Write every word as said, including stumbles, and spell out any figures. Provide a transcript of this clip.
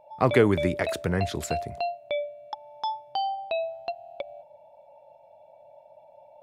I'll go with the exponential setting.